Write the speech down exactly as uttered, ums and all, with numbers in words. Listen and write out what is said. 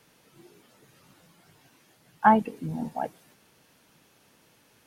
I don't know what.